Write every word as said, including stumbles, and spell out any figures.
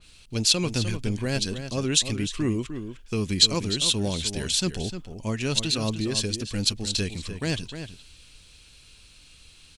When some of them have been granted, others can be proved, though these others, so long as they are simple, are just as obvious as the principles taken for granted.